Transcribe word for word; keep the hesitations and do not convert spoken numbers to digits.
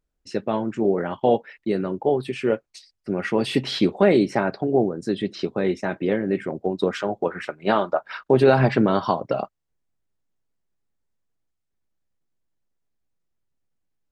一些帮助，然后也能够就是怎么说，去体会一下，通过文字去体会一下别人的这种工作生活是什么样的，我觉得还是蛮好的。